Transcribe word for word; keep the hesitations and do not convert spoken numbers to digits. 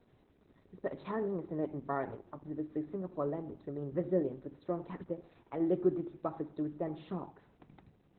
But a challenging Senate environment, obviously Singapore lenders remain resilient with strong capital and liquidity buffers to withstand shocks.